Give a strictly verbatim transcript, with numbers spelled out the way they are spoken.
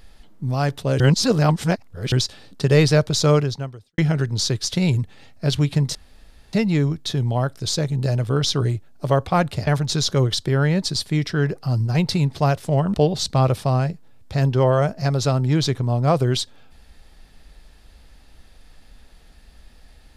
My pleasure. And today's episode is number three hundred sixteen as we continue to mark the second anniversary of our podcast. San Francisco Experience is featured on nineteen platforms, Spotify, Pandora, Amazon Music, among others.